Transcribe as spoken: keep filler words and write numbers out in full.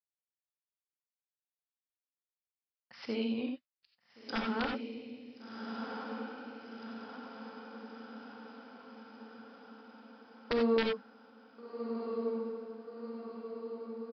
Sí, ajá, uh,